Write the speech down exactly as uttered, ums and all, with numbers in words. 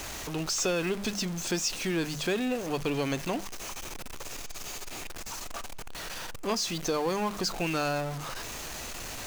Donc ça, le petit fascicule habituel, on va pas le voir maintenant. Ensuite, alors voyons voir qu'est-ce qu'on a.